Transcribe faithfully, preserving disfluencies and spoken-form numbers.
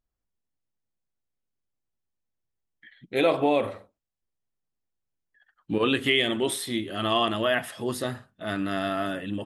ايه الاخبار؟ بقول لك ايه، انا بصي انا اه انا واقع في حوسه. انا